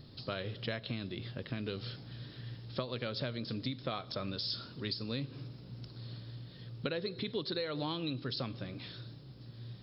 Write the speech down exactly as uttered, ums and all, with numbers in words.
by Jack Handey. I kind of felt like I was having some deep thoughts on this recently. But I think people today are longing for something.